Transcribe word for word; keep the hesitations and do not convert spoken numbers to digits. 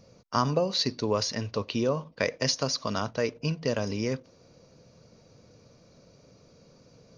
Ambaŭ situas en Tokio kaj estas konataj interalie pro sia riĉa arkitektura stilo.